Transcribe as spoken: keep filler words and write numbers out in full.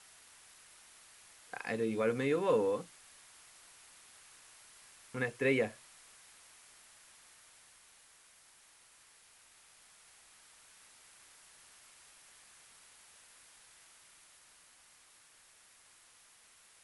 Ah, pero igual medio bobo. Una estrella.